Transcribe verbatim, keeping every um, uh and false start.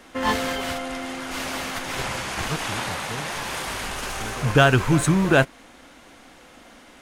در حضورت